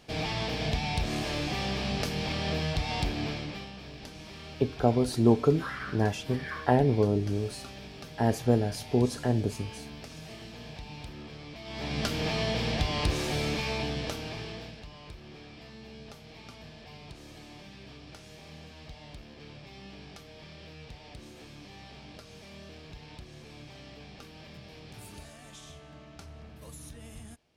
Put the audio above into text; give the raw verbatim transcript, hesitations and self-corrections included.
It covers local, national, and world news, as well as sports and business.